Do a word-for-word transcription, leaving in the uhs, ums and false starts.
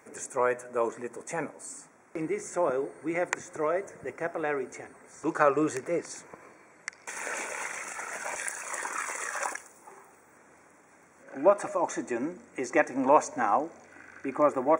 destroyed those little channels. In this soil, we have destroyed the capillary channels. Look how loose it is. Lots of oxygen is getting lost now because the water